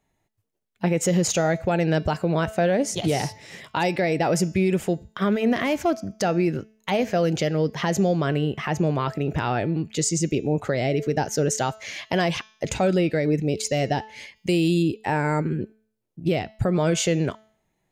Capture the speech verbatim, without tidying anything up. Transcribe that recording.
Like it's a historic one in the black and white photos. Yes. Yeah, I agree. That was a beautiful. I mean, the A F L W, A F L in general has more money, has more marketing power, and just is a bit more creative with that sort of stuff. And I, I totally agree with Mitch there that the, um, yeah, promotion